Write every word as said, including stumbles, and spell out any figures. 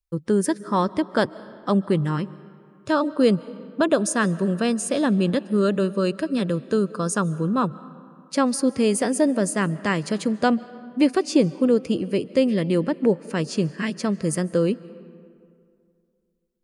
đầu tư rất khó tiếp cận, ông Quyền nói. Theo ông Quyền, bất động sản vùng ven sẽ là miền đất hứa đối với các nhà đầu tư có dòng vốn mỏng. Trong xu thế giãn dân và giảm tải cho trung tâm, việc phát triển khu đô thị vệ tinh là điều bắt buộc phải triển khai trong thời gian tới.